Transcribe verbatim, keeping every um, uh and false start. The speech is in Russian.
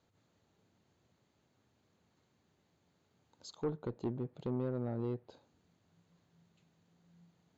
сколько тебе примерно лет